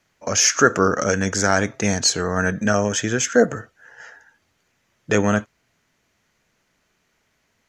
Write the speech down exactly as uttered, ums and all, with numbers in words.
a stripper, an exotic dancer, or an, no, she's a stripper. They want to